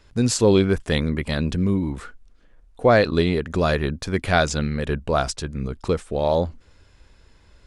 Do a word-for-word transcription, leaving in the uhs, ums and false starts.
Then slowly the thing began to move. Quietly it glided to the chasm it had blasted in the cliff wall.